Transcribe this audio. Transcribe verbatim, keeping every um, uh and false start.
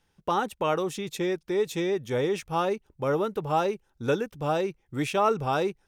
પાંચ પાડોશી છે તે છે જયેશભાઈ, બળવંતભાઈ, લલિતભાઈ, વિશાલભાઈ